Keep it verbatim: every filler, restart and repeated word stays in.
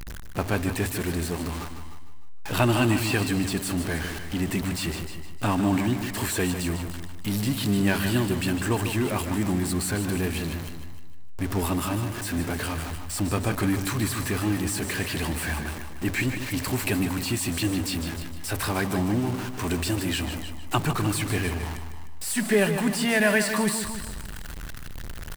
Papa déteste le désordre. Ranran est fier du métier de son père. Il est égoutier. Armand, lui, trouve ça idiot. Il dit qu'il n'y a rien de bien glorieux à rouler dans les eaux sales de la ville. Mais pour Ranran, ce n'est pas grave. Son papa connaît tous les souterrains et les secrets qui les renferment. Et puis, il trouve qu'un égoutier, c'est bien utile. Ça travaille dans l'ombre pour le bien des gens. Un peu comme un super-héros. Super Goutier à la rescousse!